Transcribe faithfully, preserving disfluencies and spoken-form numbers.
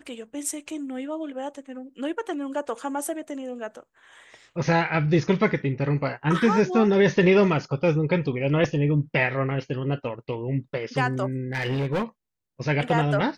porque yo pensé que no iba a volver a tener un, no iba a tener un gato, jamás había tenido un gato. O sea, ah, disculpa que te interrumpa. Antes Ajá, de esto no. no habías tenido mascotas nunca en tu vida. No habías tenido un perro, no habías tenido una tortuga, un pez, Gato, un algo. O sea, gato nada gato. más.